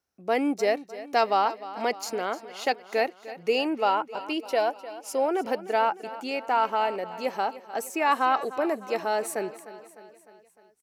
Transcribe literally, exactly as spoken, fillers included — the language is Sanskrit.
बञ्जर्, तवा, मच्ना, शक्कर्, देन्वा अपि च सोनभद्रा इत्येताः नद्यः अस्याः उपनद्यः सन्ति।